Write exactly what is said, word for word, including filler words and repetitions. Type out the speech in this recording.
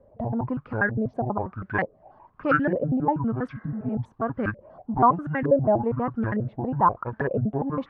तथा मुख्य खिलाड़ी ने सहभागी थे। खेलो इंडिया यूनिवर्सिटी गेम्स पर थे ब्रॉन्ज मेडल में अपने मैनेजमेंट इंटरनेशनल